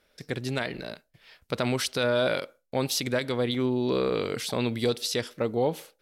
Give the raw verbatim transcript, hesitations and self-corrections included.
кардинально, потому что он всегда говорил, что он убьет всех врагов,